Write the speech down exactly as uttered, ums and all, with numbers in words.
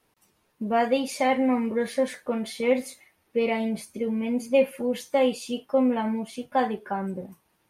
Va deixar nombrosos concerts per a instruments de fusta així com la música de cambra.